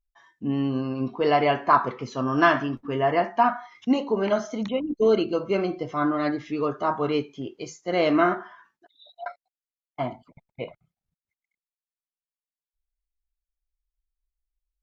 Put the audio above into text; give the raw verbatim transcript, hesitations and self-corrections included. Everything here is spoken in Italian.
in quella realtà perché sono nati in quella realtà, né come i nostri genitori che ovviamente fanno una difficoltà poretti estrema. Eh, eh,